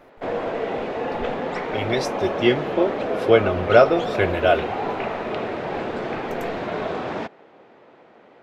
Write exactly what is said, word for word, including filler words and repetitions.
En este tiempo fue nombrado general.